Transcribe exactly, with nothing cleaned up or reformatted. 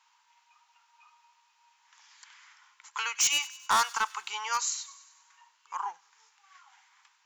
включи антропогенез ру